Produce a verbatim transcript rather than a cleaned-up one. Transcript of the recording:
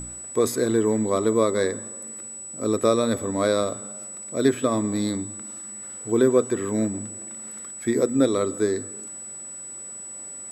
बस अहले रोम गालिब आ गए। अल्लाह ताला ने फरमाया अलिफ लाम मीम गुलिबतिर रूम फ़ी अदनल अर्ज़